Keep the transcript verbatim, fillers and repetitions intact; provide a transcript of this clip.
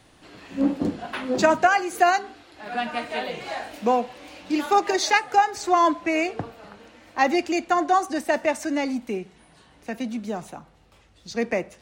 Tu entends, Alison? Bon, il faut que chaque homme soit en paix avec les tendances de sa personnalité. Ça fait du bien, ça. Je répète.